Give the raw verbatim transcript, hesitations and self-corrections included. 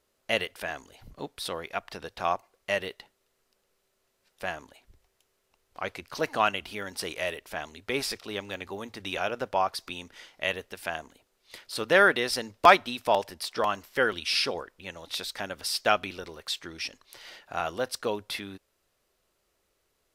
edit family. Oops, sorry, up to the top, edit family. I could click on it here and say edit family. Basically, I'm going to go into the out of the box beam, edit the family. So there it is, and by default it's drawn fairly short. You know, it's just kind of a stubby little extrusion. Uh, let's go to